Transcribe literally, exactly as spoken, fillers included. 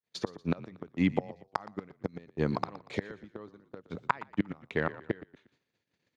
throws nothing but deep balls, I'm going to commend him. I don't care if he throws interceptions. I do not care. I don't care